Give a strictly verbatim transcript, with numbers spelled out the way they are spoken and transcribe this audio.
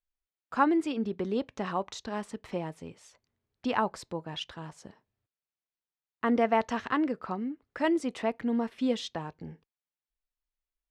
Kommen Sie in die belebte Hauptstraße Pfersees, die Augsburger Straße. An der Wertach angekommen, können Sie Track Nummer vier starten.